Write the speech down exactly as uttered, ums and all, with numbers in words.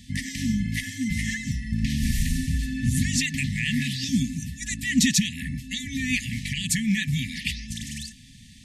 Visit the Band at Home with Adventure Time, only on Cartoon Network.